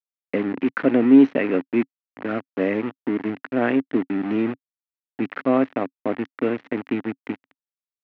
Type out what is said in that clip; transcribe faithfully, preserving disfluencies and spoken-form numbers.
and economists like a big Gulf bank who declined to be named because of political sensitivity.